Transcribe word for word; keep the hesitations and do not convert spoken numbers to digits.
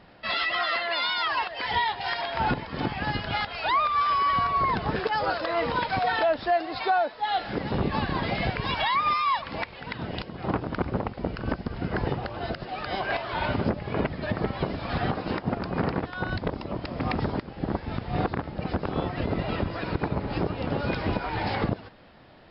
Go, Sam, just go.